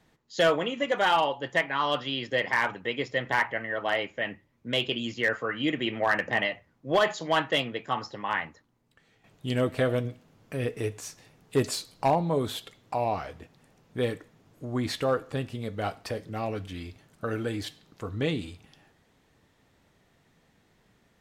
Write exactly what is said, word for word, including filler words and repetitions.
So when you think about the technologies that have the biggest impact on your life and make it easier for you to be more independent, what's one thing that comes to mind? You know, Kevin, it's it's almost odd that we start thinking about technology, or at least for me,